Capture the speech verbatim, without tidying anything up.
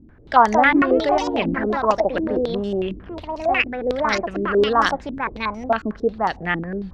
ก่อนหน้านี้ก็ยังเห็นทำตัวปกติดี ใครจะไปรู้ล่ะ ใครจะไปรู้ล่ะ ว่าเขาคิดแบบนั้น ว่าเขาคิดแบบนั้น